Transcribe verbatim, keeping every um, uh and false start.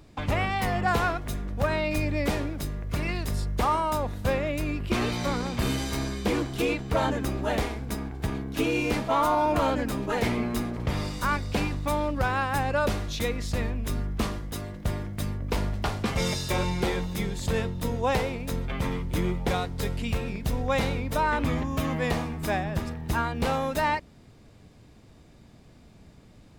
Head up, waiting, it's all fake, it's fun. You keep running away, keep on running away. I keep on right up chasing. But if you slip away, you've got to keep away by moving fast. I know that